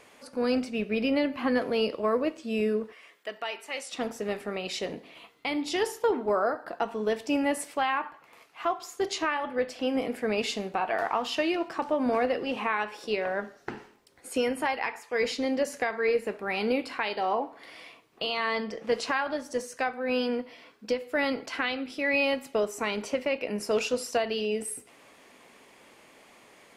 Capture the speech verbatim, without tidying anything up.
is going to be reading independently or with you the bite-sized chunks of information. And just the work of lifting this flap helps the child retain the information better. I'll show you a couple more that we have here. See Inside Exploration and Discovery is a brand new title, and the child is discovering different time periods, both scientific and social studies.